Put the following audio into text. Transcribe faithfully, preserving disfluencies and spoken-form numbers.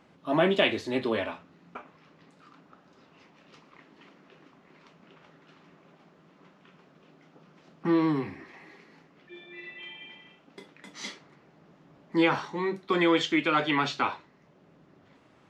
甘いみたいですね、どうやら。うん。いや、本当に美味しくいただきました。